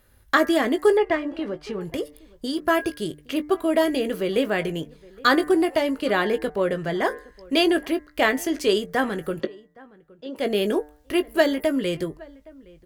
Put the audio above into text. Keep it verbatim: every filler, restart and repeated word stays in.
అది అనుకున్న టైంకి వచ్చి ఉంటే ఈపాటికి ట్రిప్పు కూడా నేను వెళ్ళేవాడిని. అనుకున్న టైంకి రాలేకపోవడం వల్ల నేను ట్రిప్ క్యాన్సిల్ చేయిద్దామనుకుంటున్నా. ఇంక నేను ట్రిప్ వెళ్ళటం లేదు.